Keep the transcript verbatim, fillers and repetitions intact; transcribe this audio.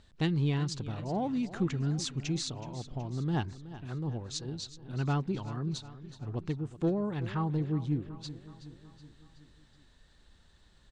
Then he asked about all the accoutrements which he saw upon the men, and the horses, and about the arms, and what they were for, and how they were used.